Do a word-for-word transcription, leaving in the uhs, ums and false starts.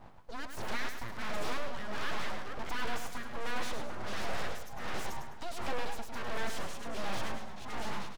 Stop motion.